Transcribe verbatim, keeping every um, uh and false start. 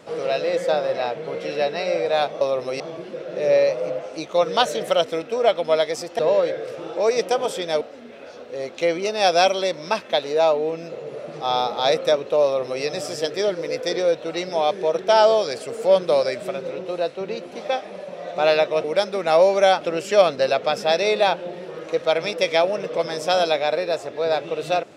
Naturaleza de la Cuchilla Negra, eh, y, y con más infraestructura como la que se está hoy. Hoy estamos inaugurando, eh, que viene a darle más calidad aún a, a este autódromo, y en ese sentido el Ministerio de Turismo ha aportado de su fondo de infraestructura turística para la construcción de una obra de construcción de la pasarela que permite que aún comenzada la carrera se pueda cruzar.